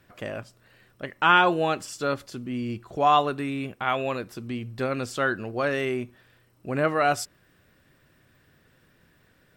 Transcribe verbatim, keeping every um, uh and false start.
podcast. Like, I want stuff to be quality. I want it to be done a certain way. Whenever I